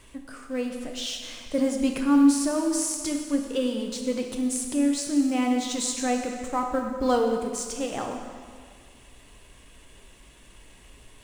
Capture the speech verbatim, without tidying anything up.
A crayfish that has become so stiff with age that it can scarcely manage to strike a proper blow with its tail.